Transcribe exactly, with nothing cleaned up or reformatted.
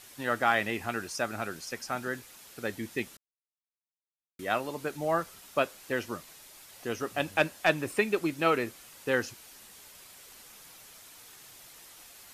New York guy in eight hundred to seven hundred to six hundred, because I do think he out a little bit more, but there's room. There's room. And, and, and the thing that we've noted, there's